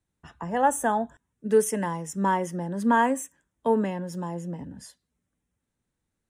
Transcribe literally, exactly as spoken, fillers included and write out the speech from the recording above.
a relação dos sinais mais, menos, mais ou menos, mais, menos.